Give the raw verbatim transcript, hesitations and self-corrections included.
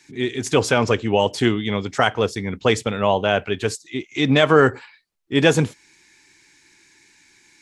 it, it still sounds like you all too, you know, the track listing and the placement and all that, but it just, it, it never, it doesn't